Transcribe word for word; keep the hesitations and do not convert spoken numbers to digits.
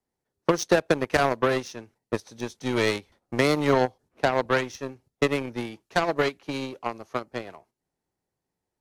First step in the calibration is to just do a manual calibration, hitting the calibrate key on the front panel.